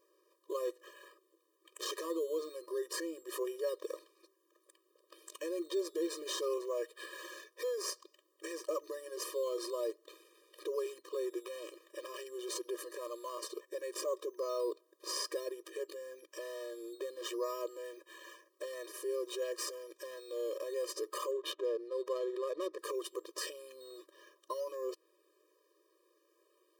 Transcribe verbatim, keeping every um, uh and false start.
Like, Chicago wasn't a great team before he got there. And it just basically shows, like, his his upbringing as far as, like, the way he played the game and how he was just a different kind of monster. And they talked about Scottie Pippen and Dennis Rodman and Phil Jackson and, uh, I guess, the coach that nobody liked. Not the coach, but the team owner